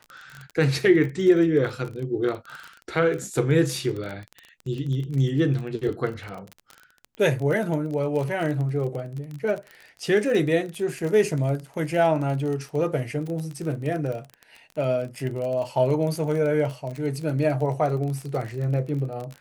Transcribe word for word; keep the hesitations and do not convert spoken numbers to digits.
但这个跌的越狠的股票，它怎么也起不来。你你你认同这个观察吗？对，我认同，我我非常认同这个观点。这其实这里边就是为什么会这样呢？就是除了本身公司基本面的，呃，这个好的公司会越来越好，这个基本面或者坏的公司短时间内并不能